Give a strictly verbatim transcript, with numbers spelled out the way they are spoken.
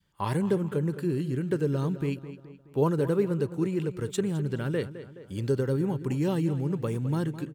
அரண்டவன் கண்ணுக்கு இருண்டதெல்லாம் பேய். போன தடவை வந்த கூரியர்ல பிரச்சனை ஆனதுனால இந்த தடவையும் அப்படியே ஆயிருமோன்னு பயமா இருக்கு.